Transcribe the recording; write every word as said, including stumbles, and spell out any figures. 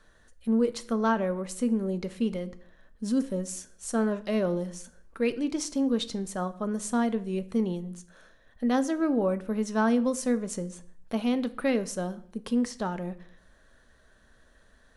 in which the latter were signally defeated, Xuthus, son of Aeolus, greatly distinguished himself on the side of the Athenians, and as a reward for his valuable services, the hand of Creusa, the king's daughter,